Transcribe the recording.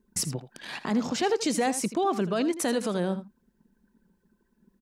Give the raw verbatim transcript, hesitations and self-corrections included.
בו. אני חושבת שזה הסיפור, אבל בואי נצא לברר.